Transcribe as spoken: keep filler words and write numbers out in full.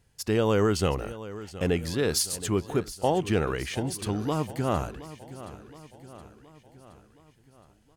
Scottsdale, Arizona, and exists to equip all generations to love God.